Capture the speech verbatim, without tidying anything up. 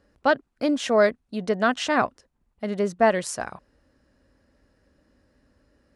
But, in short, you did not shout, and it is better so.